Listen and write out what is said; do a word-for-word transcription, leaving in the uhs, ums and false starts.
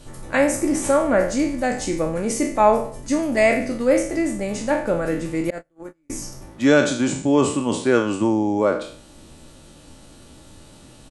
a inscrição na dívida ativa municipal de um débito do ex-presidente da Câmara de Vereadores. Diante do exposto nos termos do artigo